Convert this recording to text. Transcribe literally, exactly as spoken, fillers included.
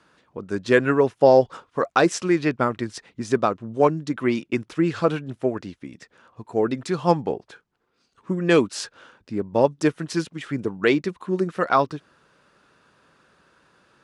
Well, the general fall for isolated mountains is about one degree in three hundred forty feet, according to Humboldt, who notes the above differences between the rate of cooling for altitude